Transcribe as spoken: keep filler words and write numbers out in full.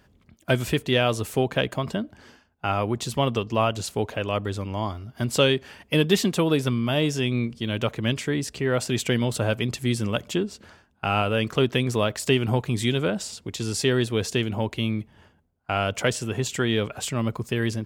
over fifty hours of four K content, uh, which is one of the largest four K libraries online. And so in addition to all these amazing, you know, documentaries, CuriosityStream also have interviews and lectures. Uh, they include things like Stephen Hawking's Universe, which is a series where Stephen Hawking uh, traces the history of astronomical theories and